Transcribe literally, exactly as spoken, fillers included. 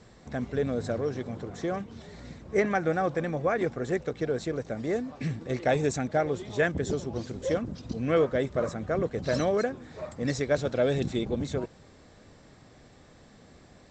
Está en pleno desarrollo y construcción. En Maldonado tenemos varios proyectos, quiero decirles también. El CAIS de San Carlos ya empezó su construcción, un nuevo CAIS para San Carlos que está en obra, en ese caso a través del fideicomiso